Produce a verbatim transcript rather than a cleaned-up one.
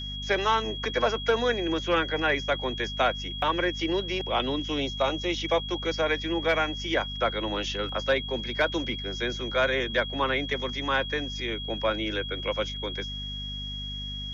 semna în câteva săptămâni în măsura în care n-a existat contestații. Am reținut din anunțul instanței și faptul că s-a reținut garanția, dacă nu mă înșel. Asta e complicat un pic, în sensul în care de acum înainte vor fi mai atenți companiile pentru a face contestații.